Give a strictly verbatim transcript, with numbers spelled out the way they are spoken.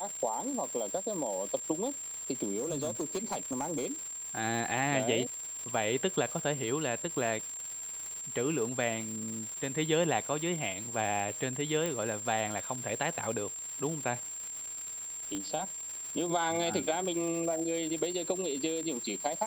các khoáng hoặc là các cái mỏ tập trung ấy thì chủ yếu là do từ thiên thạch nó mang đến. À à Đấy. vậy vậy tức là có thể hiểu là tức là trữ lượng vàng trên thế giới là có giới hạn và trên thế giới gọi là vàng là không thể tái tạo được, đúng không ta? Chính xác. Như vàng à. thực ra mình là người thì bây giờ công nghệ chưa chỉ chỉ khai thác